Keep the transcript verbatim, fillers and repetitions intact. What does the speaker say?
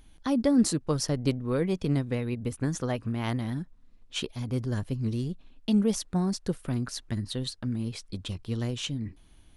"I don't suppose I did word it in a very business-like manner," she added laughingly, in response to Frank Spencer's amazed ejaculation.